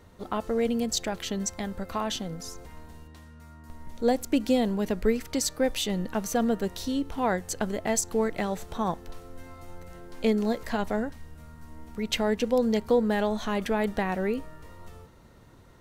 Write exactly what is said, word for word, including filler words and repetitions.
operating instructions and precautions. Let's begin with a brief description of some of the key parts of the Escort ELF pump. Inlet cover, rechargeable nickel metal hydride battery,